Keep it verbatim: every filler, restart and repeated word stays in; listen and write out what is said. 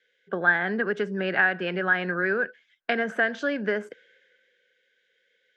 blend, which is made out of dandelion root. And essentially, this